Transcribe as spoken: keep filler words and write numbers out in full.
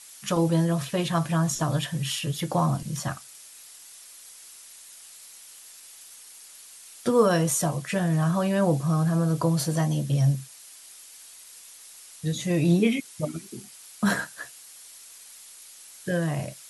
周边那种非常非常小的城市去逛了一下。对，小镇，然后因为我朋友他们的公司在那边，就去一日游。对，